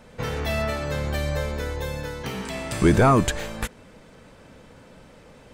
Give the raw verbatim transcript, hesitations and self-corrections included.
Without